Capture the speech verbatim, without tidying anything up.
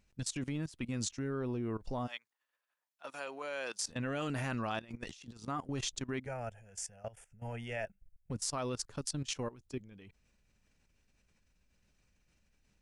Mister Venus begins drearily replying, of her words, in her own handwriting, that she does not wish to regard herself, nor yet, when Silas cuts him short with dignity.